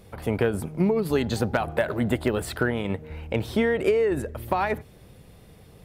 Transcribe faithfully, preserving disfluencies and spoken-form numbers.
Because mostly just about that ridiculous screen. And here it is, five